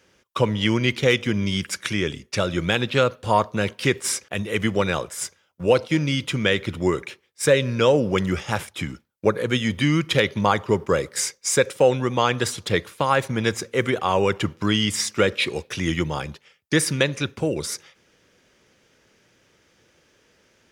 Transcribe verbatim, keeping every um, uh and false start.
Communicate your needs clearly. Tell your manager, partner, kids, and everyone else what you need to make it work. Say no when you have to. Whatever you do, take micro breaks. Set phone reminders to take five minutes every hour to breathe, stretch, or clear your mind. This mental pause